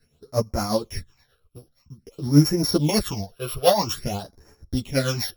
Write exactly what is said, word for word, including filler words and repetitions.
about losing some muscle as well as fat, because